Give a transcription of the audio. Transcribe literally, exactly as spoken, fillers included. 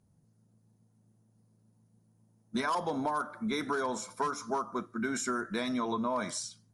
The album marked Gabriel's first work with producer Daniel Lanois.